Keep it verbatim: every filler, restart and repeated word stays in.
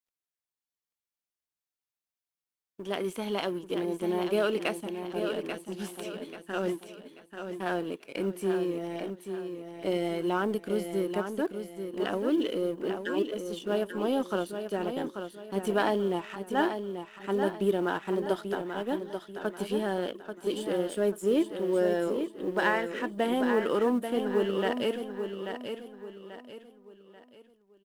لأ دي سهلة أوي، ده أنا ده أنا جاية أقول لِك أسهل طريقة دلوقتي بُصّي هاقول لِك هاقول لِك أنتِ أنتِ آآ لو عندِك رُز كبسة الأول آآ بنقعيه بس شوية في مَيّة وخلاص وحطيه على جنب، هاتي بقى الحلة حلة كبيرة بقى حلة ضغط أو حاجة، حطي فيها ش شوية زيت و وبقى الحبهان والقرنفل والقرف